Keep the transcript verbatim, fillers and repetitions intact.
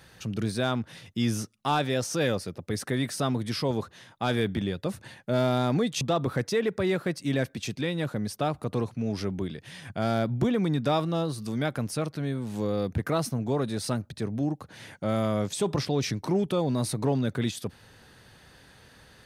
друзьям из Aviasales, это поисковик самых дешевых авиабилетов. Мы куда бы хотели поехать или о впечатлениях, о местах, в которых мы уже были. Были мы недавно с двумя концертами в прекрасном городе Санкт-Петербург. Все прошло очень круто, у нас огромное количество